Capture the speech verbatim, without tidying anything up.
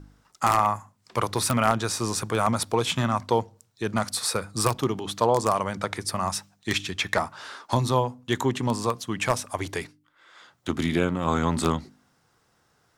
A proto jsem rád, že se zase podíváme společně na to, jednak co se za tu dobu stalo, a zároveň taky, co nás ještě čeká. Honzo, děkuji ti moc za svůj čas a vítej. Dobrý den, ahoj Honzo.